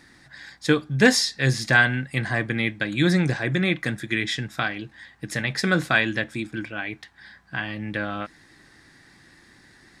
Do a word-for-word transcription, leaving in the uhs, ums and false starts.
So this is done in Hibernate by using the Hibernate configuration file. It's an X M L file that we will write, and uh,